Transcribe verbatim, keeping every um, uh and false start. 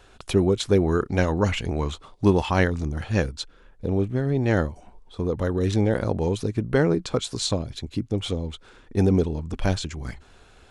through which they were now rushing was little higher than their heads, and was very narrow, so that by raising their elbows they could barely touch the sides and keep themselves in the middle of the passageway.